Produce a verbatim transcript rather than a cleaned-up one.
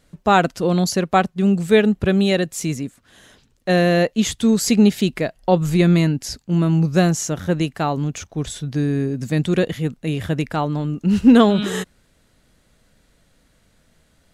parte ou não ser parte de um governo, para mim era decisivo. Uh, isto significa, obviamente, uma mudança radical no discurso de, de Ventura, e radical não... não hum.